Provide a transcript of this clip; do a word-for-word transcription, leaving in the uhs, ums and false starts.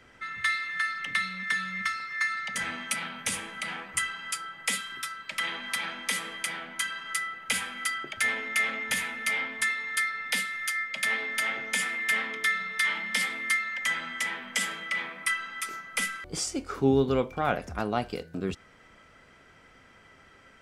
It's a cool little product. I like it. There's